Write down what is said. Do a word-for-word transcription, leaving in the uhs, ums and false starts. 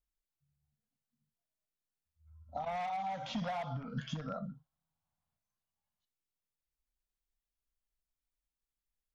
Ah, que irado, que irado.